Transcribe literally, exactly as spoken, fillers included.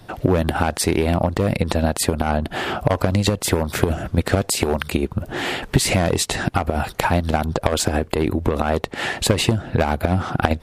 U N H C R und der Internationalen Organisation für Migration geben. Bisher ist aber kein Land außerhalb der E U bereit, solche Lager einzurichten.